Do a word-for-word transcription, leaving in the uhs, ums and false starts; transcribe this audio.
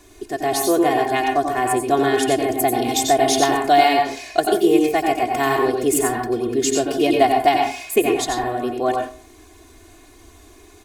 Iktatás szolgálatát Hatházi Tamás debreceni esperes látta el, az igét Fekete Károly tiszántúli püspök hirdette. Szirák Sára a riport.